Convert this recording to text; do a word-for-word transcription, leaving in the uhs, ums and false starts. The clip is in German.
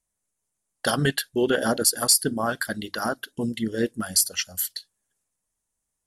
Damit wurde er das erste Mal Kandidat um die Weltmeisterschaft.